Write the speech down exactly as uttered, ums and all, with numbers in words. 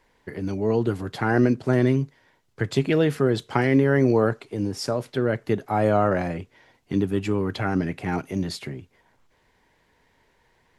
in the world of retirement planning, particularly for his pioneering work in the self-directed I R A, individual retirement account industry.